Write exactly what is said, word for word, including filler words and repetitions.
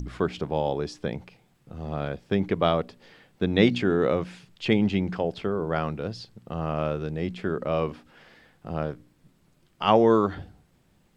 first of all, is think. Uh, think about the nature of changing culture around us, uh, the nature of uh, our